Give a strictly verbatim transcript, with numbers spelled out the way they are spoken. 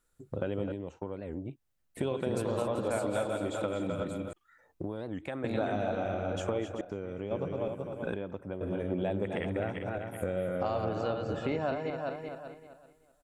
غالبا دي المشهوره الايام دي. في لغه تانيه اسمها خالد بس اللاب بيشتغل، وبيكمل بقى شويه رياضه رياضه كده من اللي قلبك يحبها. اه بالظبط، فيها